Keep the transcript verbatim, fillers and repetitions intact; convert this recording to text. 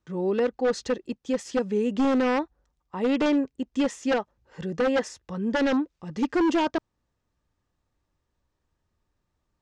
Roller coaster इत्यस्य वेगेन Aiden इत्यस्य हृदयस्पन्दनम् अधिकं जातम्।